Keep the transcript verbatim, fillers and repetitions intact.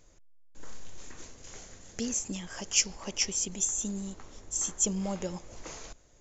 песня хочу хочу себе синий ситимобил